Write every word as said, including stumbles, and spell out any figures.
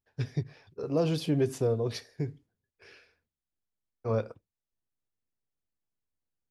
Là, je suis médecin, donc ouais.